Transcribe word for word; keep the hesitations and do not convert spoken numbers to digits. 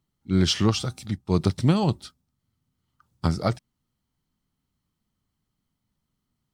לשלושת הקליפות הטמאות. אז אל